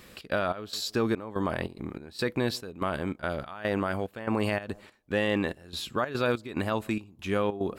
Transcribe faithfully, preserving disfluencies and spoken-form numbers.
uh, I was still getting over my sickness that my uh, I and my whole family had. Then, as, right as I was getting healthy, Joe